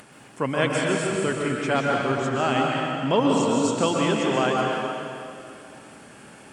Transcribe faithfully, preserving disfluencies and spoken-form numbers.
From Exodus, the thirteenth chapter, verse nine, Moses told the Israelites,